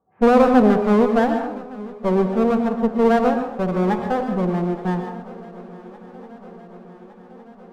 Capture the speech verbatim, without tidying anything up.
Flores hermafroditas, pedicelos articulados por debajo de la mitad.